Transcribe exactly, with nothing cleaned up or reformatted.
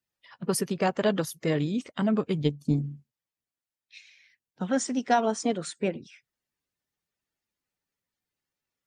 A to se týká teda dospělých, anebo i dětí? Tohle se týká vlastně dospělých.